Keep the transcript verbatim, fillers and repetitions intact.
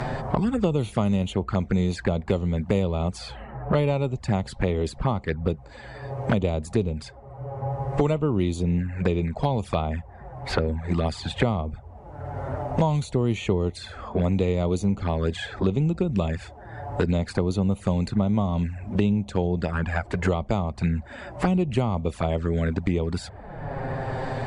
A lot of other financial companies got government bailouts right out of the taxpayer's pocket, but my dad's didn't. For whatever reason, they didn't qualify, so he lost his job. Long story short, one day I was in college, living the good life. The next I was on the phone to my mom, being told I'd have to drop out and find a job if I ever wanted to be able to...